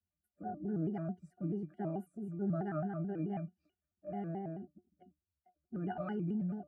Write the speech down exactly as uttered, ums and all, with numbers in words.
yani psikolojik rahatsızlığına rağmen böyle e, böyle ailenin o